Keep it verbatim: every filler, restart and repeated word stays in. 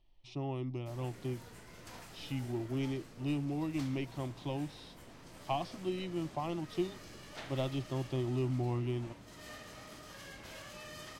showing, but I don't think she will win it. Liv Morgan may come close, possibly even final two, but I just don't think Liv Morgan